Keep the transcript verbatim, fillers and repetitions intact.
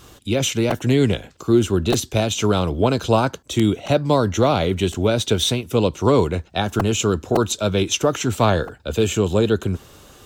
Yesterday afternoon, crews were dispatched around one o'clock to Hebmar Drive, just west of Saint Philip's Road, after initial reports of a structure fire. Officials later confirmed